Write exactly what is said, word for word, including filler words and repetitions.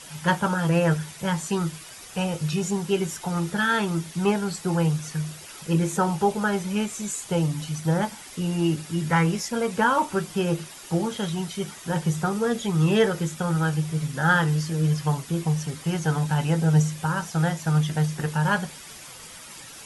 Gato amarelo é assim, é, dizem que eles contraem menos doença. Eles são um pouco mais resistentes, né? E, e daí isso é legal, porque, poxa, a gente, a questão não é dinheiro, a questão não é veterinário, isso eles vão ter com certeza, eu não estaria dando esse passo, né? Se eu não estivesse preparada.